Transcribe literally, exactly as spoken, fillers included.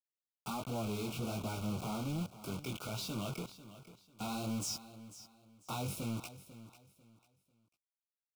at what age would I buy another Power? Good, good question, like it. And I think